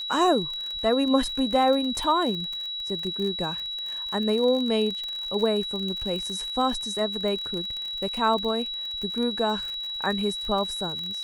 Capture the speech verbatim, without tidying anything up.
"Oh, then we must be there in time," said the Gruagach, and they all made away from the place as fast as ever they could, the cowboy, the Gruagach, and his twelve sons.